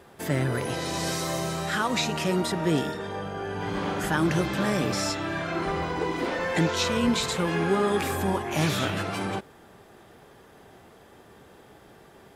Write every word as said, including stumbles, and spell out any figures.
Fairy. How she came to be, found her place, and changed her world forever.